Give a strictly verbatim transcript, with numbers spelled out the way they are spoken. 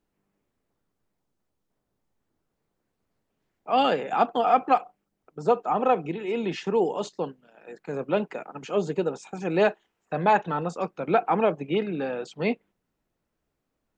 اه عمرو عمرو بالظبط. عمرو عبد الجليل ايه اللي يشهره اصلا كازابلانكا؟ انا مش قصدي كده، بس حاسس ان هي سمعت مع الناس اكتر. لا عمرو عبد الجليل آه، اسمه ايه،